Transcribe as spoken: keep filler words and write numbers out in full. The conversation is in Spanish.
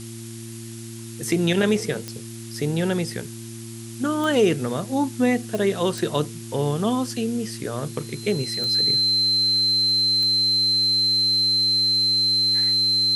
Sin ni una misión, sin ni una misión. No, es ir nomás, un mes estar ahí, o, o, o no, sin misión, porque ¿qué misión sería?